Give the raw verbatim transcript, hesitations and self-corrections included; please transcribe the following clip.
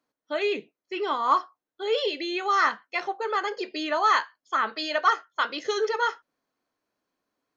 เฮ้ย จริงเหรอ? เฮ้ย ดีว่ะ แกคบกันมาตั้งกี่ปีแล้วอะ? สาม ปีแล้วเปล่า? สาม ปีครึ่งใช่เปล่า?